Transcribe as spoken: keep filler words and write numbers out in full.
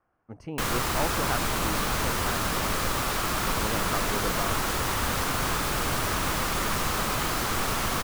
seventeen, which also has to do with the same time. We're going to talk a little bit about